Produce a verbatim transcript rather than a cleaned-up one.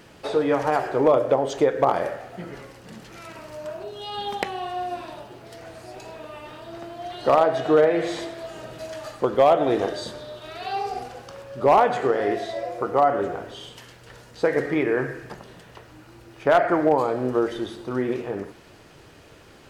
So you'll have to look. Don't skip by it. God's grace for godliness. God's grace for godliness. Second Peter chapter one, verses three and four.